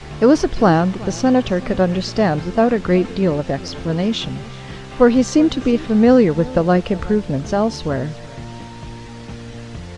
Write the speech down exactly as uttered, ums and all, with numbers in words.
It was a plan that the senator could understand without a great deal of explanation, for he seemed to be familiar with the like improvements elsewhere.